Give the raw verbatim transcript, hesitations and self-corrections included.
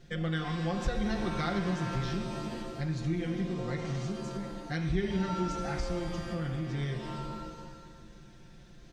And on one side you have a guy who has a vision and is doing everything for the right reasons, and here you have this asshole entrepreneur,